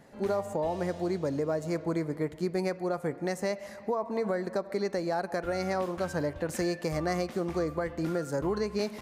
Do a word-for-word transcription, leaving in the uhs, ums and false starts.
पूरा फॉर्म है, पूरी बल्लेबाजी है, पूरी विकेट कीपिंग है, पूरा फिटनेस है, वो अपनी वर्ल्ड कप के लिए तैयार कर रहे हैं और उनका सेलेक्टर से ये कहना है कि उनको एक बार टीम में ज़रूर देखें